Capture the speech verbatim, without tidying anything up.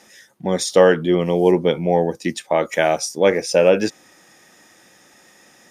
I'm going to start doing a little bit more with each podcast. Like I said, I just